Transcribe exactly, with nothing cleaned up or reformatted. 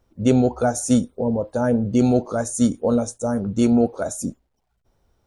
Democracy. One more time. Democracy. One last time. Democracy.